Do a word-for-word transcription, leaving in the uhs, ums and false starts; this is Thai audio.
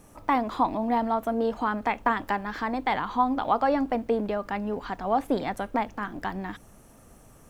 แต่งของโรงแรมเราจะมีความแตกต่างกันนะคะในแต่ละห้องแต่ว่าก็ยังเป็นธีมเดียวกันอยู่ค่ะแต่ว่าสีอาจจะแตกต่างกันนะ